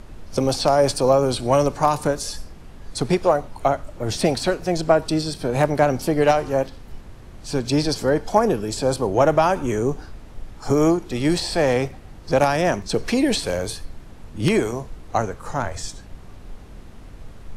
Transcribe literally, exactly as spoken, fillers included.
the Messiah to others, one of the prophets. So people are, are, are seeing certain things about Jesus, but they haven't got him figured out yet. So Jesus very pointedly says, but what about you? Who do you say that I am? So Peter says, you are the Christ.